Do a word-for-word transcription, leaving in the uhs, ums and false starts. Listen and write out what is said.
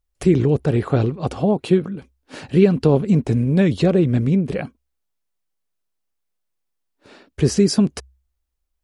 Tillåta dig själv att ha kul. Rent av inte nöja dig med mindre. Precis som